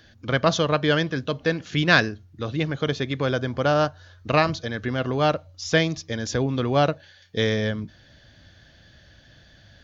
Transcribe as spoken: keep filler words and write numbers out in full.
Repaso rápidamente el top diez final. Los diez mejores equipos de la temporada. Rams en el primer lugar. Saints en el segundo lugar. Eh...